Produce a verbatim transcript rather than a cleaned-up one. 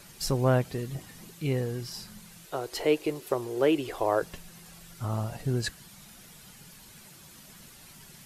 selected is uh, taken from Ladyheart, uh, who is